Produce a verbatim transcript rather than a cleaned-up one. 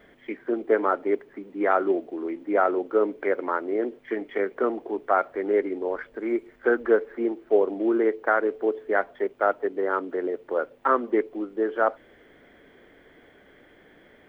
și suntem adepții dialogului. Dialogăm permanent și încercăm cu partenerii noștri să găsim formule care pot fi acceptate de ambele părți. Am depus deja